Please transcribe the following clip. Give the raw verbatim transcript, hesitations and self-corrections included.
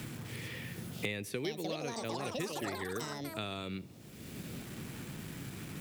And so we have a lot of a lot of history here. Um,